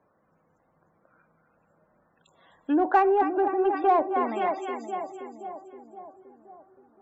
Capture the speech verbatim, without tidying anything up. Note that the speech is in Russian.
Ну, конечно, замечательная.